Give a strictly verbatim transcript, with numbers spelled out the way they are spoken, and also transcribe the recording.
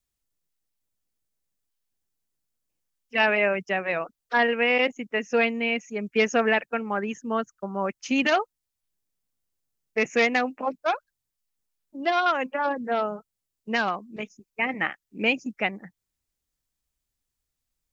Ya veo, ya veo. Tal vez si te suene, si empiezo a hablar con modismos como chido, ¿te suena un poco? No, no, no. No, mexicana, mexicana.